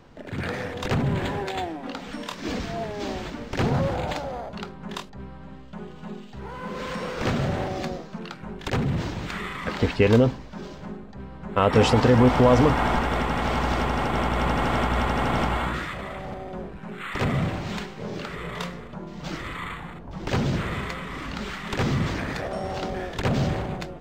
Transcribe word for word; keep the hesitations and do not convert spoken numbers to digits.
Тефтелина. А, точно требует плазмы.